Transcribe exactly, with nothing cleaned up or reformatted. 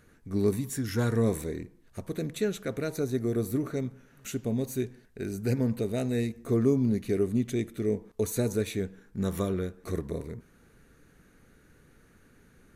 głowicy żarowej, a potem ciężka praca z jego rozruchem przy pomocy zdemontowanej kolumny kierowniczej, którą osadza się na wale korbowym.